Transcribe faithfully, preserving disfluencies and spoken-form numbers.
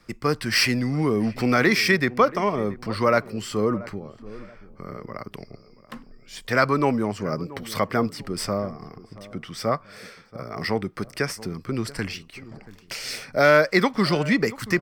des potes chez nous, euh, ou qu'on allait chez des potes, hein, pour jouer à la console, ou pour... Euh, euh, voilà, donc, c'était la bonne ambiance, voilà, donc pour se rappeler un petit peu ça, un petit peu tout ça, euh, un genre de podcast un peu nostalgique. Euh, et donc aujourd'hui, bah, écoutez,